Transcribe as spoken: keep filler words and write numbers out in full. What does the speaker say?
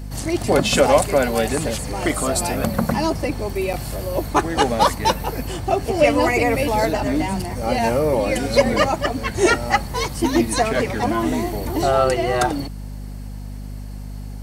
Well, it shut off right away, didn't it? Pretty close to it. I don't think we'll be up for a little while. We will not again. Hopefully, if you ever want to go to Florida, they're down there. I yeah. know. You're, I you're welcome. Uh, you need to check your money. Oh, yeah.